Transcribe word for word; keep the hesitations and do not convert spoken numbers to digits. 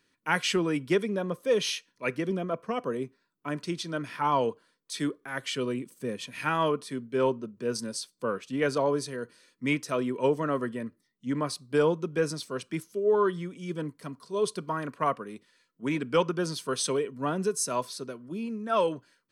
actually giving them a fish, like giving them a property, I'm teaching them how to actually fish, how to build the business first. You guys always hear me tell you over and over again, you must build the business first before you even come close to buying a property. We need to build the business first so it runs itself so that we know